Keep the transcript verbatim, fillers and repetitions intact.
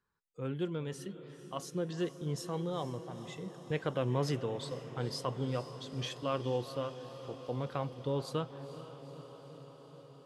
Öldürmemesi aslında bize insanlığı anlatan bir şey. Ne kadar Nazi de olsa, hani sabun yapmışlar da olsa, toplama kampı da olsa